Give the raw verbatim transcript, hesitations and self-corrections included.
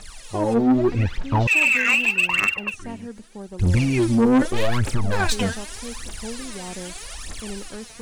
Oh, if only and set her before the Lord. Be more like your master.